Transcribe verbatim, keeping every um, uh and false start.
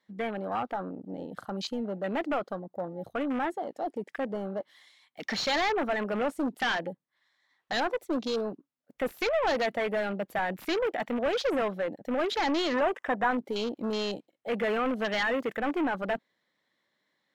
דם, אני רואה אותם בני חמישים ובאמת באותו מקום, יכולים מה זה, טוב, להתקדם, וקשה להם, אבל הם גם לא עושים צעד. אני אומרת עצמי, כאילו, תשימו רגע את ההיגיון בצד, שימו, אתם רואים שזה עובד, אתם רואים שאני לא התקדמתי מהיגיון וריאליות, התקדמתי מעבודה